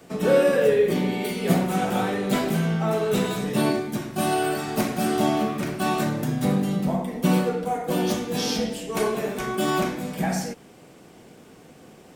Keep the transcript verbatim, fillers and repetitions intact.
Hey, on the island of the sea. Walking through the park, watching the ships roll in. Cassie